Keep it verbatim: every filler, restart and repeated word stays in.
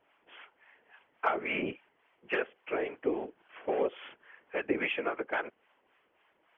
Are we just trying to force a division of the country?